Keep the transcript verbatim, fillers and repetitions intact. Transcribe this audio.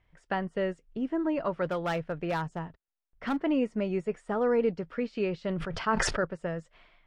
expenses evenly over the life of the asset. Companies may use accelerated depreciation for tax purposes,